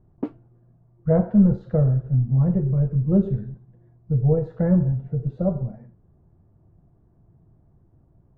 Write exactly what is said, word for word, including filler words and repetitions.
Wrapped in a scarf and blinded by the blizzard, the boy scrambled for the subway.